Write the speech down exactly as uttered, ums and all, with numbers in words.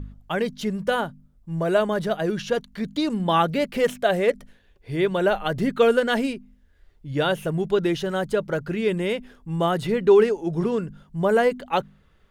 आणि चिंता मला माझ्या आयुष्यात किती मागे खेचताहेत हे मला आधी कळलं नाही. या समुपदेशनाच्या प्रक्रियेने माझे डोळे उघडून मला एक आक